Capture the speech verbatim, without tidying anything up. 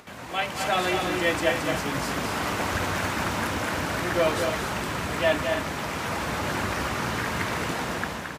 Mike Scully and J J Jenkins. Who goes? Again, again.